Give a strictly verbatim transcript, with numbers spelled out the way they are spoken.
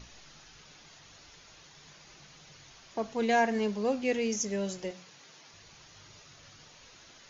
Популярные блогеры и звезды.